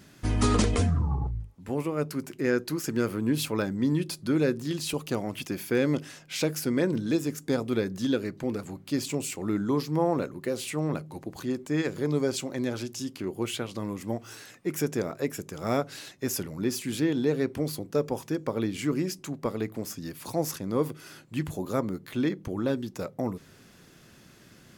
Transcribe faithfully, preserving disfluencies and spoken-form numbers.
Bonjour à toutes et à tous et bienvenue sur la Minute de la D I L sur quarante-huit F M. Chaque semaine, les experts de la D I L répondent à vos questions sur le logement, la location, la copropriété, rénovation énergétique, recherche d'un logement, et cetera, et cetera. Et selon les sujets, les réponses sont apportées par les juristes ou par les conseillers France Rénov' du programme Clé pour l'habitat en logement.